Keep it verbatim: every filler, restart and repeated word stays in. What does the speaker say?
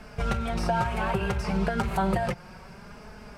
音乐沙哑已经奔放的